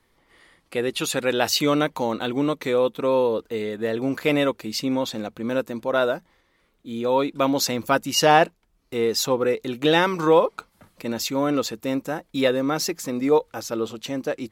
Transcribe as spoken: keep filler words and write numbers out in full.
que de hecho se relaciona con alguno que otro eh, de algún género que hicimos en la primera temporada. Y hoy vamos a enfatizar eh, sobre el glam rock, que nació en los setenta y además se extendió hasta los ochenta y